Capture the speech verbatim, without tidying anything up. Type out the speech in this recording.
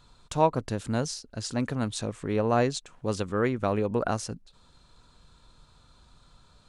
Talkativeness, as Lincoln himself realized, was a very valuable asset.